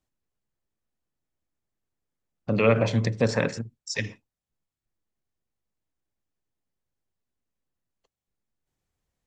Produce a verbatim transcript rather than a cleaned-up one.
خلي بالك عشان انت كده سألت أسئلة.